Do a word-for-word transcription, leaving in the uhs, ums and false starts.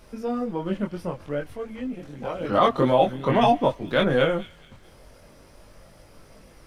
Wollen wir nicht noch bis nach Bradford gehen? Ja, können wir auch, können wir auch machen, gerne, ja.